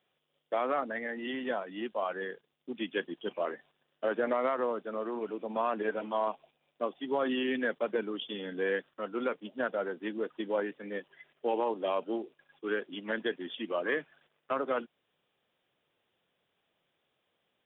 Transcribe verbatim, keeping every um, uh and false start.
ဒါကနိုင်ငံရေးအရရေးပါတဲ့ဥတီချက်တွေဖြစ်ပါတယ်အဲကျွန်တော်ကတော့ကျွန်တော်တို့လူသမားလေသမားနောက်စီးပွားရေးနဲ့ပတ်သက်လို့ရှိရင်လည်းလွတ်လပ်ပြီးညှတာတဲ့ဈေးကွက်စီးပွားရေးစနစ်ပေါ်ပေါက်လာဖို့ဆိုတဲ့ event တွေရှိပါတယ်နောက်တစ်ခါ